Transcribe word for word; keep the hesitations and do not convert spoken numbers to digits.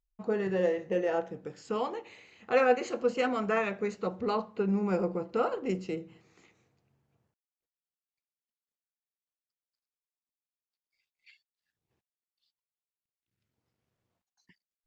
quelle delle, delle altre persone. Allora adesso possiamo andare a questo plot numero quattordici.